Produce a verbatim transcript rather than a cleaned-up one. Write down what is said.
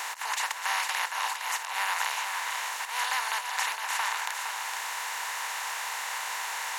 Fortsätt vägleda och inspirera mig. Jag lämnar Dream F M.